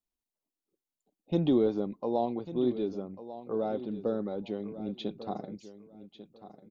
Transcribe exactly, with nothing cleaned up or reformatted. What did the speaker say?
Hinduism, along with Buddhism, arrived in Burma during ancient times.